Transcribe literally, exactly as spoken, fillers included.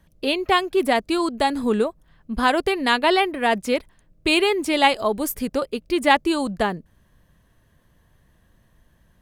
এনটাঙ্কি জাতীয় উদ্যান হল ভারতের নাগাল্যান্ড রাজ্যের পেরেন জেলায় অবস্থিত একটি জাতীয় উদ্যান।